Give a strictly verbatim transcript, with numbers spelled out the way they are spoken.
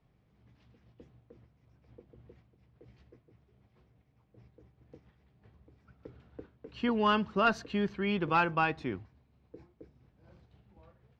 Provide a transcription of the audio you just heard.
Q one plus Q three divided by two.